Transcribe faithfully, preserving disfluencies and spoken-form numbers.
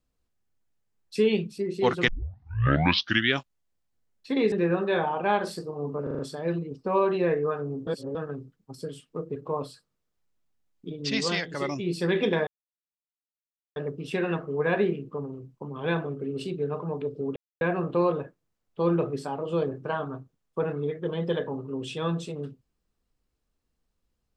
Sí, sí, sí. Porque no lo escribió. Sí, de dónde agarrarse como para saber la historia y bueno, empezaron a hacer sus propias cosas. Y, sí, bueno, sí, acabaron. Y se, y se ve que la, la quisieron apurar y como, como hablamos al principio, ¿no? Como que apuraron todos, las, todos los desarrollos de la trama. Fueron directamente a la conclusión sin,